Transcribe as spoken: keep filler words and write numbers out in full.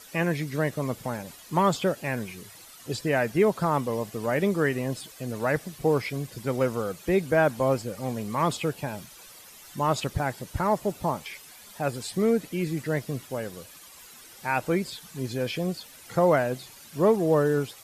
energy drink on the planet, Monster Energy. It's the ideal combo of the right ingredients in the right proportion to deliver a big bad buzz that only Monster can. Monster packs a powerful punch, has a smooth, easy drinking flavor. Athletes, musicians, co-eds, road warriors,